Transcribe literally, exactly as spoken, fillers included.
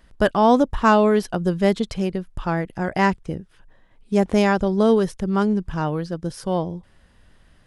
but all the powers of the vegetative part are active, yet they are the lowest among the powers of the soul.